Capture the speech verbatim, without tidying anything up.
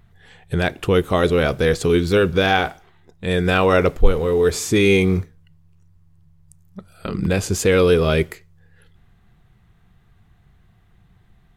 And that toy car is way out there. So we observed that. And now we're at a point where we're seeing um, necessarily like